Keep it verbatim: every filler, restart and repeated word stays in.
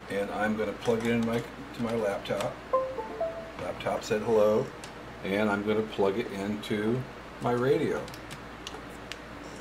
and I'm going to plug it in my to my laptop. Laptop said hello, and I'm going to plug it into my radio.